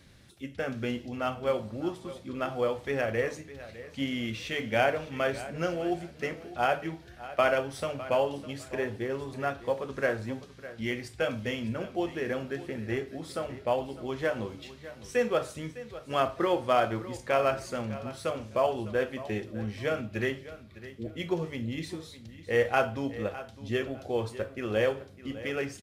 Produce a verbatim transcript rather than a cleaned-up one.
e também o Naruel Bustos e o Naruel Ferrarese, que chegaram, mas não houve tempo hábil para o São Paulo inscrevê-los na Copa do Brasil, e eles também não poderão defender o São Paulo hoje à noite. Sendo assim, uma provável escalação do São Paulo deve ter o Jandrei, o Igor Vinícius, é, a dupla Diego Costa e Léo, e pela